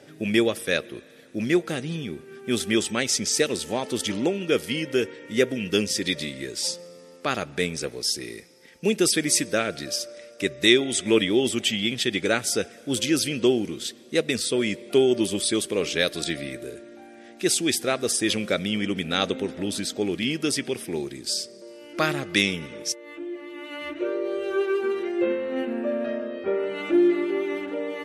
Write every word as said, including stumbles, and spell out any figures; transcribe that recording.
o meu afeto, o meu carinho e os meus mais sinceros votos de longa vida e abundância de dias. Parabéns a você. Muitas felicidades. Que Deus glorioso te encha de graça os dias vindouros e abençoe todos os seus projetos de vida. Que sua estrada seja um caminho iluminado por luzes coloridas e por flores. Parabéns!